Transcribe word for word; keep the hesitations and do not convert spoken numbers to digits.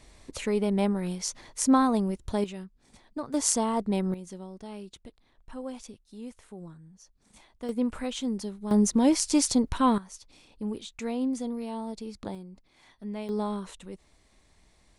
through their memories, smiling with pleasure, not the sad memories of old age, but poetic, youthful ones, those impressions of one's most distant past in which dreams and realities blend, and they laughed with